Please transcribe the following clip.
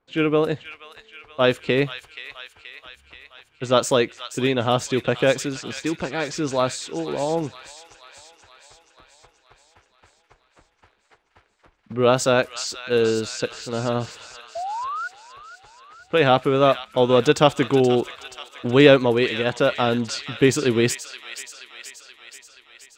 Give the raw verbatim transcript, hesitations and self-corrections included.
durability. five K. Because that's like three and a half steel pickaxes, and steel pickaxes last so long. Brass axe is six and a half. Pretty happy with that, although I did have to go way out my way to get it, and basically waste